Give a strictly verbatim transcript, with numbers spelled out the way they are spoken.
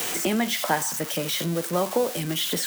image classification with local image description.